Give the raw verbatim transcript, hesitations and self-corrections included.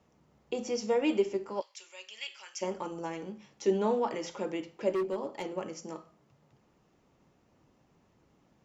It is very difficult to regulate content online to know what is credi- credible and what is not.